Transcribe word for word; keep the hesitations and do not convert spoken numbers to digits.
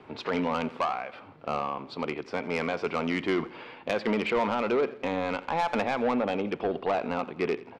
and Streamline five. Um, somebody had sent me a message on YouTube asking me to show them how to do it, and I happen to have one that I need to pull the platen out to get it